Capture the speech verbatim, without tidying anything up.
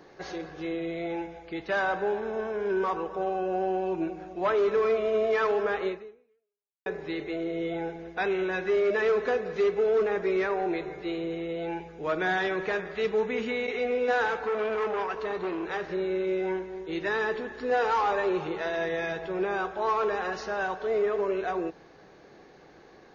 سجين كتاب مرقوم ويل يومئذ للمكذبين الذين يكذبون بيوم الدين وما يكذب به إلا كل معتد أثيم إذا تتلى عليه آياتنا قال أساطير الأولين